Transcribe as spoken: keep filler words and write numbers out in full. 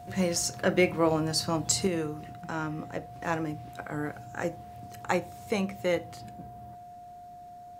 Plays a big role in this film too. Um, I, Adam, or I, I think that